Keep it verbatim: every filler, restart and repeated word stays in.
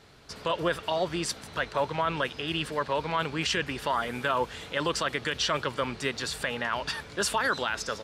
But with all these like Pokemon, like eighty-four Pokemon, we should be fine, though it looks like a good chunk of them did just faint out. This Fire Blast does